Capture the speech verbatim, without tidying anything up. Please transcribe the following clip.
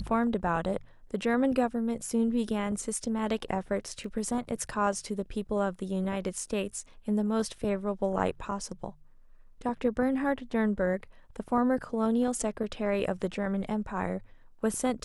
informed about it, the German government soon began systematic efforts to present its cause to the people of the United States in the most favorable light possible. Doctor Bernhard Dernburg, the former colonial secretary of the German Empire, was sent